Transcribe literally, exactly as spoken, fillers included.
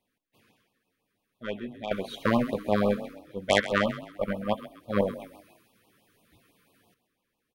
I did have a strong Catholic background, but I'm not Catholic.